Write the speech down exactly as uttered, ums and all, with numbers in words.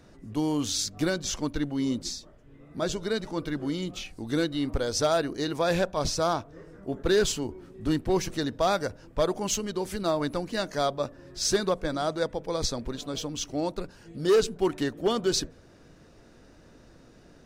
dos grandes contribuintes. Mas o grande contribuinte, o grande empresário, ele vai repassar o preço do imposto que ele paga para o consumidor final. Então quem acaba sendo apenado é a população. Por isso nós somos contra, mesmo porque quando esse